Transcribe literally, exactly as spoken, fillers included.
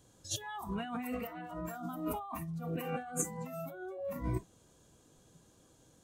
Chão é um regalo, é uma porta, é um pedaço de pão.